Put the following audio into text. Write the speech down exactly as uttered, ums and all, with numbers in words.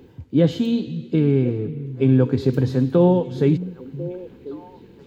Y allí, eh, en lo que se presentó, se hizo